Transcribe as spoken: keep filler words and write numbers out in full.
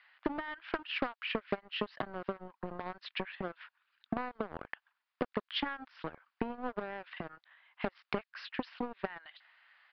The man from Shropshire ventures another remonstrative, "My lord," but the Chancellor, being aware of him, has dexterously vanished.